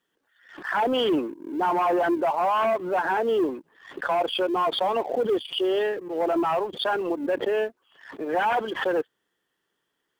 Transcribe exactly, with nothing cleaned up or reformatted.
همین نماینده ها و همین کارشناسان خودش که به قول معروف چند مدت قبل فرست